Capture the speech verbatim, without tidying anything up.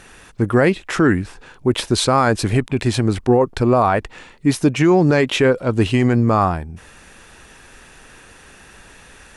The great truth which the science of hypnotism has brought to light is the dual nature of the human mind.